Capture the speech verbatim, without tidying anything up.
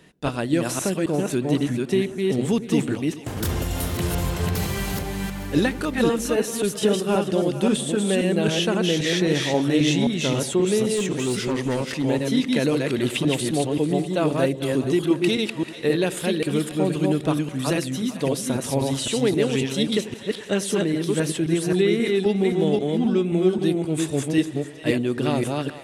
Par ailleurs, cinquante députés ont voté blanc. La COP vingt-sept se tiendra dans deux semaines à Sharm el-Sheikh en Égypte, un sommet sur le changement climatique. Alors que les financements promis tardent à être débloqués, l'Afrique veut prendre une part plus active dans sa transition énergétique. Un sommet qui va se dérouler au moment où le monde est confronté à une grave